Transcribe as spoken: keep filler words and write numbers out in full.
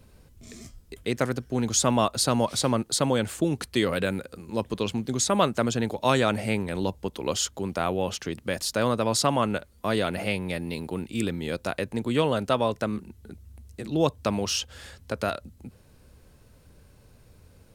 ei tarvita puhua niinku sama, sama, saman, samojen funktioiden lopputulos, mutta niinku saman tämmöisen niinku ajan hengen lopputulos kuin tämä Wall Street Bets. Tai jollain tavalla saman ajan hengen niinku ilmiötä, että niinku jollain tavalla täm, luottamus tätä